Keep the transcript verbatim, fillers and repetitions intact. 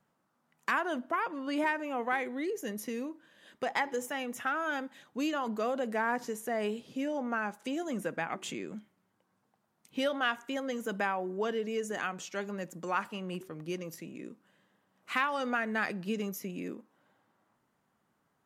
out of probably having a right reason to. But at the same time, we don't go to God to say, heal my feelings about you. Heal my feelings about what it is that I'm struggling that's blocking me from getting to you. How am I not getting to you?